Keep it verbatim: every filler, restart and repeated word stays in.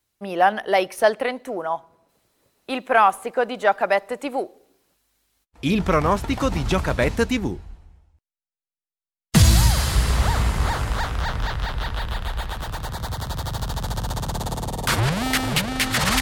Milan la X al trentuno. Il pronostico di Giocabet tivù. Il pronostico di Giocabet tivù.